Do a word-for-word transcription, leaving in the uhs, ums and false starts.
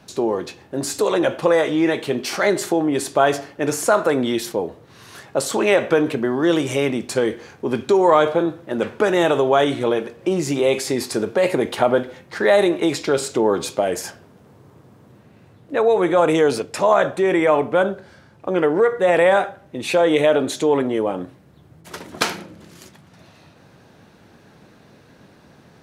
storage. Installing a pull-out unit can transform your space into something useful. A swing-out bin can be really handy too. With the door open and the bin out of the way, you'll have easy access to the back of the cupboard, creating extra storage space. Now what we got here is a tired, dirty old bin. I'm going to rip that out and show you how to install a new one.